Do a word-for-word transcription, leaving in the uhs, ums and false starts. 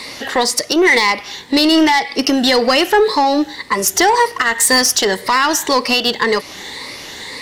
across the internet, meaning that you can be away from home and still have access to the files located on your